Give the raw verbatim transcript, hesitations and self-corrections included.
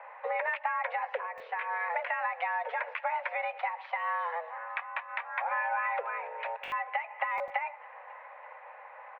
Man, I thought just action. Me tell a girl just press for the caption. Alright, wait. Take, take, take.